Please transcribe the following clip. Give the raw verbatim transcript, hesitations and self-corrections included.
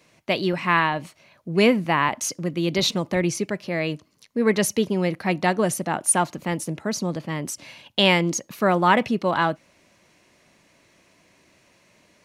that you have with that, with the additional thirty super carry. We were just speaking with Craig Douglas about self-defense and personal defense. And for a lot of people out